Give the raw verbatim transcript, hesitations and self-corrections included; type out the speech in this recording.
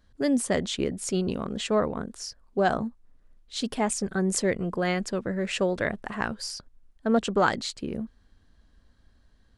Lynn said she had seen you on the shore once. Well, she cast an uncertain glance over her shoulder at the house. I'm much obliged to you.